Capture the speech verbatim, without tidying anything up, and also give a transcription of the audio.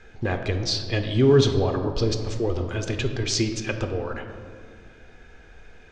Napkins and ewers of water were placed before them as they took their seats at the board.